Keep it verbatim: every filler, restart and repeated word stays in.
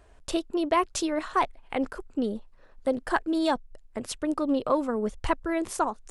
Take me back to your hut and cook me, then cut me up and sprinkle me over with pepper and salt.